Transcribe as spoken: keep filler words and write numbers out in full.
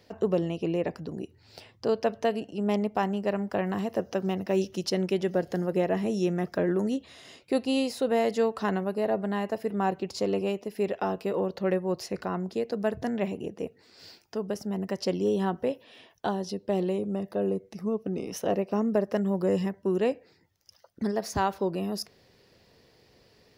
उबलने के लिए रख दूँगी। तो तब तक मैंने पानी गर्म करना है, तब तक मैंने कहा ये किचन के जो बर्तन वगैरह हैं ये मैं कर लूँगी, क्योंकि सुबह जो खाना वगैरह बनाया था फिर मार्केट चले गए थे, फिर आके और थोड़े बहुत से काम किए तो बर्तन रह गए थे। तो बस मैंने कहा चलिए यहाँ पे आज पहले मैं कर लेती हूँ अपने सारे काम। बर्तन हो गए हैं पूरे, मतलब साफ़ हो गए हैं। उस